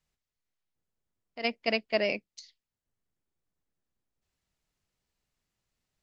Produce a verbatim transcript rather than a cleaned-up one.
Correct correct correct.